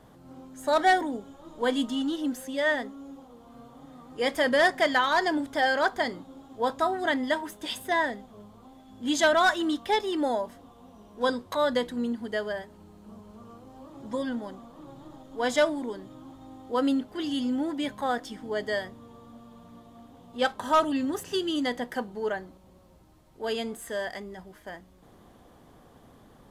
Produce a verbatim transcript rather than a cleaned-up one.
صبروا ولدينهم صيان. يتباكى العالم تارة وطورا له استحسان لجرائم كريموف والقادة من هدوان. ظلم وجور ومن كل الموبقات هودان، يقهر المسلمين تكبرا وينسى أنه فان.